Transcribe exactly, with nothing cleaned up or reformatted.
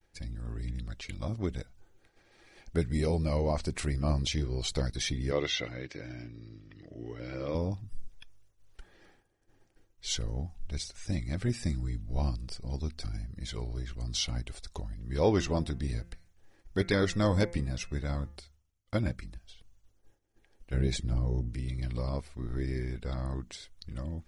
then you're really much in love with it. But we all know after three months you will start to see the other side, and, well... So, that's the thing. Everything we want all the time is always one side of the coin. We always want to be happy. But there's no happiness without unhappiness. There is no being in love without, you know,